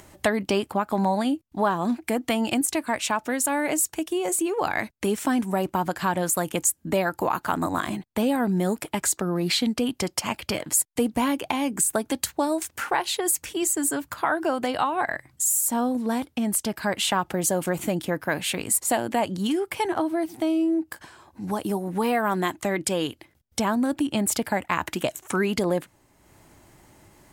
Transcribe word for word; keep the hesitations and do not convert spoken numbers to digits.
Third date guacamole? Well, good thing Instacart shoppers are as picky as you are. They find ripe avocados like it's their guac on the line. They are milk expiration date detectives. They bag eggs like the twelve precious pieces of cargo they are. So let Instacart shoppers overthink your groceries so that you can overthink what you'll wear on that third date. Download the Instacart app to get free delivery.